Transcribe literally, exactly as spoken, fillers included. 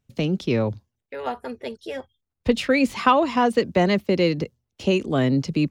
Thank you. You're welcome. Thank you. Patrice, how has it benefited Caitlin to be